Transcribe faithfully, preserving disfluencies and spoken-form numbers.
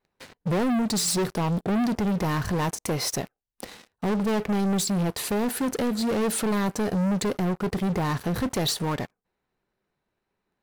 Wel moeten ze zich dan om de drie dagen laten testen. Ook werknemers die het Fairfield F D A verlaten moeten elke drie dagen getest worden.